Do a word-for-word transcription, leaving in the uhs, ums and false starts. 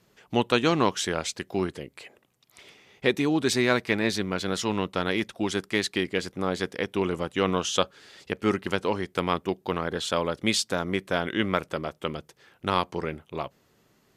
Mutta jonoksi asti kuitenkin. Heti uutisen jälkeen ensimmäisenä sunnuntaina itkuiset keski-ikäiset naiset etuilivat jonossa ja pyrkivät ohittamaan tukkona edessä olleet mistään mitään ymmärtämättömät naapurin lapset.